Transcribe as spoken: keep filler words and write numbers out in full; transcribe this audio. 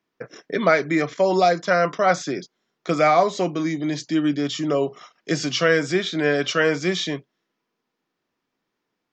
It might be a full lifetime process. Because I also believe in this theory that, you know, it's a transition, and a transition